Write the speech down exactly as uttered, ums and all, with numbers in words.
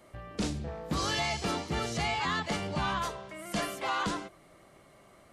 Voulez-vous coucher avec moi ce soir?